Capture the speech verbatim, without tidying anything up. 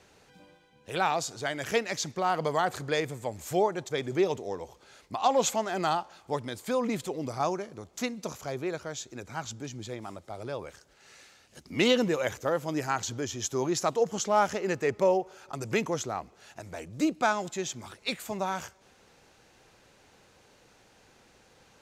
Helaas zijn er geen exemplaren bewaard gebleven van voor de Tweede Wereldoorlog. Maar alles van erna wordt met veel liefde onderhouden door twintig vrijwilligers in het Haagse Busmuseum aan de Parallelweg. Het merendeel echter van die Haagse bushistorie staat opgeslagen in het depot aan de Brinkhorstlaan. En bij die pareltjes mag ik vandaag